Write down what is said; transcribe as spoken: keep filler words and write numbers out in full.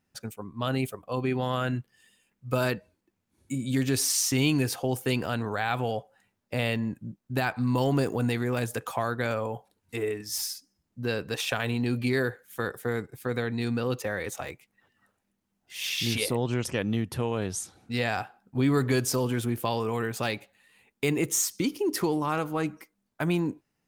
asking for money from Obi-Wan, but you're just seeing this whole thing unravel. And that moment when they realize the cargo is the the shiny new gear for for for their new military, it's like, shit. New soldiers get new toys. Yeah, we were good soldiers. We followed orders. Like, and it's speaking to a lot of like, I mean,